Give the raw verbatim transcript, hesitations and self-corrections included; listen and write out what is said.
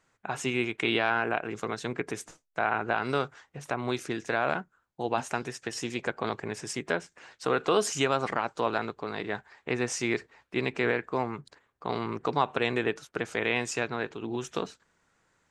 Así que ya la, la información que te está dando está muy filtrada o bastante específica con lo que necesitas, sobre todo si llevas rato hablando con ella. Es decir, tiene que ver con, con cómo aprende de tus preferencias, ¿no? De tus gustos